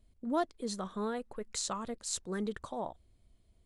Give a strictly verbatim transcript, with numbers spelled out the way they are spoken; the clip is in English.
What is the high, quixotic, splendid call?